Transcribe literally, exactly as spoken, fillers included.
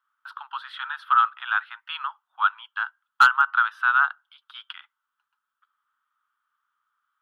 Las composiciones fueron El Argentino, Juanita, Alma Atravesada y Quique.